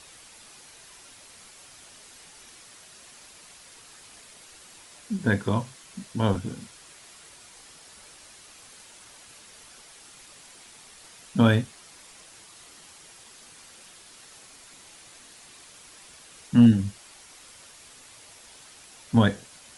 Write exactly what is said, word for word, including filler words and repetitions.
D'accord. Ouais, ouais. Ouais. Mmh. Ouais.